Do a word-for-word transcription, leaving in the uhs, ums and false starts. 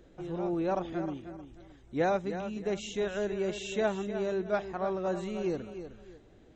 يرحمي يا فقيد الشعر يا الشهم يا البحر الغزير